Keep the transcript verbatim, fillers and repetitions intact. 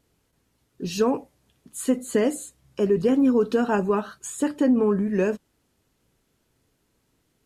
Jean Tsetses est le dernier auteur à avoir certainement lu l'œuvre.